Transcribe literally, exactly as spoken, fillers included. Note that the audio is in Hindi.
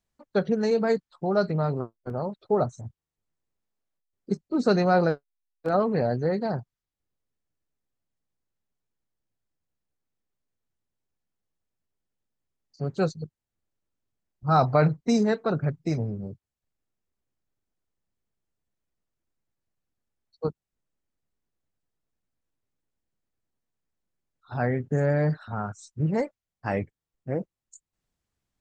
कठिन नहीं है भाई, थोड़ा दिमाग लगाओ, थोड़ा सा, इतना सा दिमाग लगाओगे आ जाएगा। सोचो सोचो। हाँ, बढ़ती है पर घटती नहीं है। तो हाइट है, हाँ सही है, हाइट है।